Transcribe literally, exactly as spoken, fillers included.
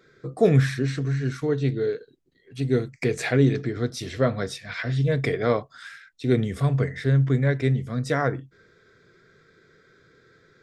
共识是不是说这个这个给彩礼的，比如说几十万块钱，还是应该给到这个女方本身，不应该给女方家里？